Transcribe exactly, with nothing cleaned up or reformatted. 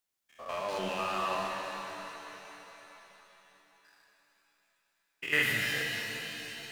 Oh, wow. Isn't it?